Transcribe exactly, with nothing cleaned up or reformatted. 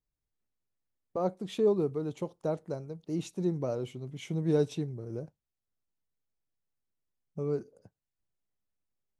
Baktık şey oluyor, böyle çok dertlendim. Değiştireyim bari şunu. Bir şunu bir açayım böyle. Ama